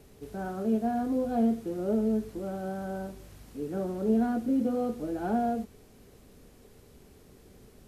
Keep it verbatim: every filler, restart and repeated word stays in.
Par les amourettes le soir, et l'on n'ira plus d'autre là.